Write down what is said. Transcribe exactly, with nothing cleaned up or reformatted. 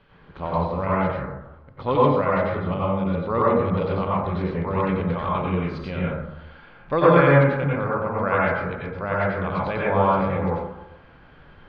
Cause fracture. A closed fracture is a bone that is broken but does not produce a break in the continuity of skin. Further damage can occur from a fracture if the fracture is not stabilized or